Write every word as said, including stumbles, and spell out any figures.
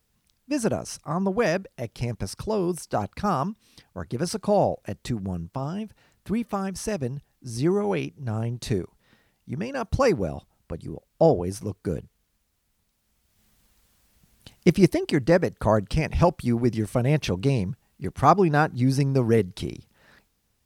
Visit us on the web at campus clothes dot com or give us a call at two one five, three five seven, zero eight nine two. You may not play well, but you will always look good. If you think your debit card can't help you with your financial game, you're probably not using the red key.